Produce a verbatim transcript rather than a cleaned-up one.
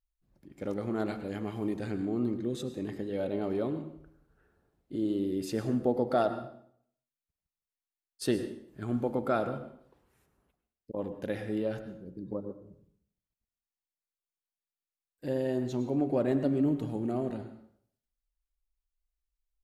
Creo que es una de las playas más bonitas del mundo, incluso tienes que llegar en avión y si es un poco caro, sí, es un poco caro por tres días. te puede- Eh, son como cuarenta minutos o una hora.